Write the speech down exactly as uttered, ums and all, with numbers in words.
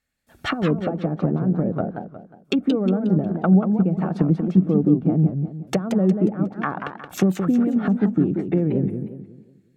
Powered by Jaguar Land Rover. If you're a Londoner and want to get out of the city for a weekend, download the Out app for a premium hassle-free experience.